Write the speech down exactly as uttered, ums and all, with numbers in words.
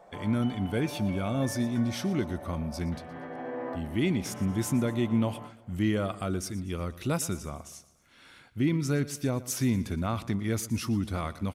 erinnern, in welchem Jahr sie in die Schule gekommen sind. Die wenigsten wissen dagegen noch, wer alles in ihrer Klasse saß. Wem selbst Jahrzehnte nach dem ersten Schultag noch